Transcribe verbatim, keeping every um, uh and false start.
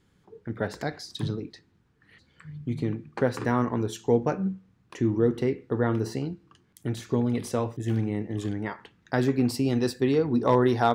and press X to delete. You can press down on the scroll button to rotate around the scene, and scrolling itself zooming in and zooming out. As you can see in this video, we already have